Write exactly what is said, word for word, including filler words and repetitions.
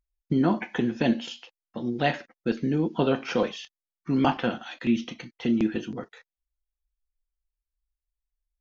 Not convinced, but left with no other choice, Rumata agrees to continue his work.